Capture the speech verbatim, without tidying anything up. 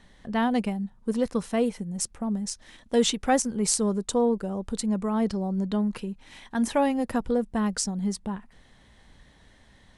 down again, with little faith in this promise, though she presently saw the tall girl putting a bridle on the donkey and throwing a couple of bags on his back.